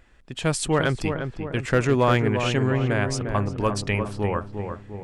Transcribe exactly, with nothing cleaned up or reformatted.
The chests were empty, their treasure lying in a shimmering mass upon the blood-stained floor.